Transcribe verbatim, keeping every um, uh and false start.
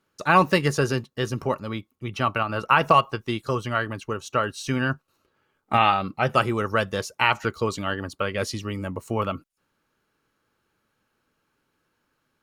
I don't think it's as as important that we we jump in on this. I thought that the closing arguments would have started sooner. Um, I thought he would have read this after the closing arguments, but I guess he's reading them before them.